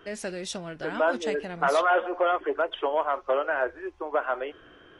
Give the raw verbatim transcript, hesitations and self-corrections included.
صدای شما رو دارم. متشکرم. سلام عرض می‌کنم خدمت شما همکاران عزیزتون و همه